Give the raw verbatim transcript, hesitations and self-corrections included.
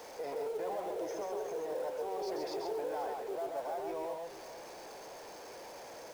והוא המטיסות רצו שהם ישירו בלייב, בגלל ברדיו